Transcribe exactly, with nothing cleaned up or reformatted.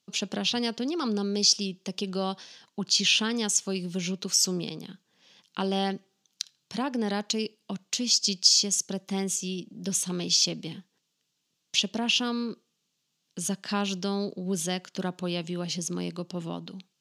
przepraszania to nie mam na myśli takiego uciszania swoich wyrzutów sumienia, ale pragnę raczej oczyścić się z pretensji do samej siebie. Przepraszam za każdą łzę, która pojawiła się z mojego powodu.